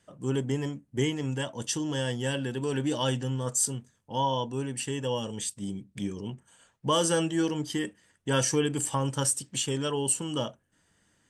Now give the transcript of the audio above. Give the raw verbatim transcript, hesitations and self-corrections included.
Böyle benim beynimde açılmayan yerleri böyle bir aydınlatsın. Aa, böyle bir şey de varmış diyeyim diyorum. Bazen diyorum ki ya şöyle bir fantastik bir şeyler olsun da